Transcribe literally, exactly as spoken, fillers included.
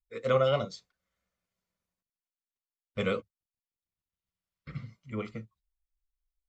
Era una ganancia. Pero, igual que.